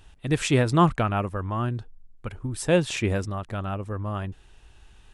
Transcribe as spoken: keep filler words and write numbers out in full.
And if she has not gone out of her mind, but who says she has not gone out of her mind?